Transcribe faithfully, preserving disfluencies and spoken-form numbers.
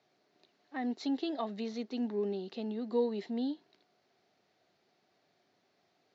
I am thinking of visiting Brunei can you go with me